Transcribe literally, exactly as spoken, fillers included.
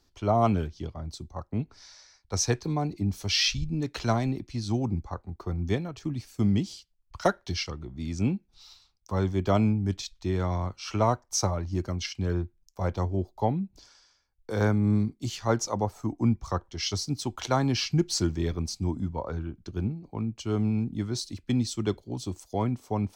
plane, hier reinzupacken. Das hätte man in verschiedene kleine Episoden packen können. Wäre natürlich für mich praktischer gewesen, weil wir dann mit der Schlagzahl hier ganz schnell weiter hochkommen. Ähm, ich halte es aber für unpraktisch. Das sind so kleine Schnipsel, wären es nur überall drin. Und ähm, ihr wisst, ich bin nicht so der große Freund von